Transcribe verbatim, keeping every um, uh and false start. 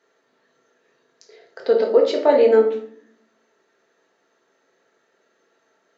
Кто такой Чиполлино?